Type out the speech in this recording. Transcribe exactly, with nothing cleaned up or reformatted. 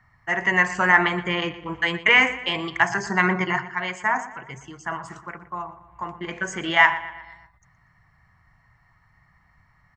poder tener solamente el punto de interés. En mi caso solamente las cabezas, porque si usamos el cuerpo completo sería